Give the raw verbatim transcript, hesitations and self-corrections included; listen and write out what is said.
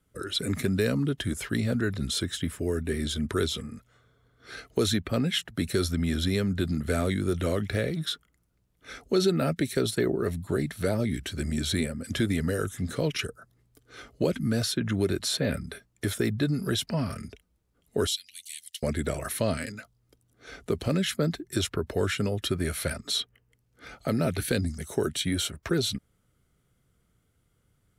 and condemned to three hundred sixty-four days in prison. Was he punished because the museum didn't value the dog tags? Was it not because they were of great value to the museum and to the American culture? What message would it send if they didn't respond, or simply gave a twenty dollar fine? The punishment is proportional to the offense. I'm not defending the court's use of prison.